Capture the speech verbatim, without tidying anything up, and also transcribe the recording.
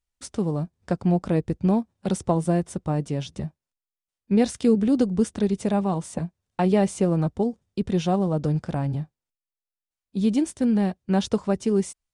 Чувствовала, как мокрое пятно расползается по одежде. Мерзкий ублюдок быстро ретировался, а я осела на пол и прижала ладонь к ране. Единственное, на что хватилось